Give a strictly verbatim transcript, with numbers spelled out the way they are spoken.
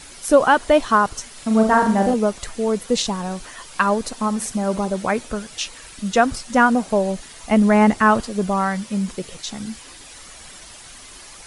So up they hopped, and without another look towards the shadow, out on the snow by the white birch, jumped down the hole, and ran out of the barn into the kitchen.